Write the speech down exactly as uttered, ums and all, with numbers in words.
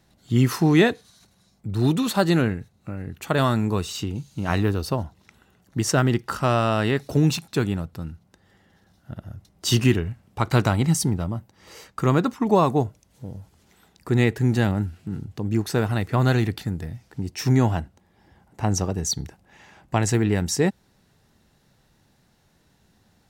이후에 누드 사진을 촬영한 것이 알려져서 미스 아메리카의 공식적인 어떤 직위를 박탈당하긴 했습니다만 그럼에도 불구하고 그녀의 등장은 또 미국 사회 하나의 변화를 일으키는데 굉장히 중요한 단서가 됐습니다. 바네사 윌리엄스의